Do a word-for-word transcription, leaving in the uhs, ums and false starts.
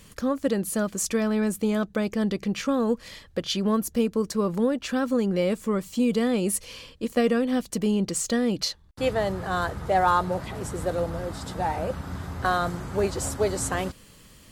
Confident South Australia has the outbreak under control, but she wants people to avoid travelling there for a few days if they don't have to be interstate. Given uh, there are more cases that will emerge today, um, we just, we're just saying